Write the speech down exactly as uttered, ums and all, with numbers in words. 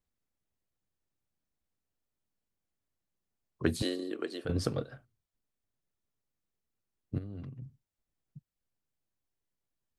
微积微积分什么的。嗯，